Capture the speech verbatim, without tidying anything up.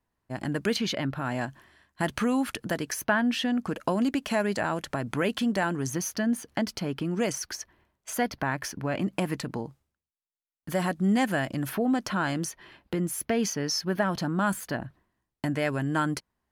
and the British Empire had proved that expansion could only be carried out by breaking down resistance and taking risks. Setbacks were inevitable. There had never in former times been spaces without a master, and there were none